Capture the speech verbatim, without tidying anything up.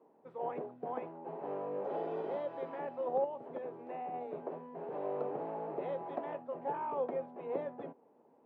Oink, oink. Heavy metal horse goes neigh. Heavy metal cow gives me heavy